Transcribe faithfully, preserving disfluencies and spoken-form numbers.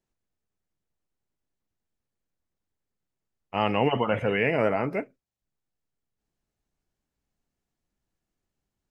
Ah, no, me parece bien, adelante.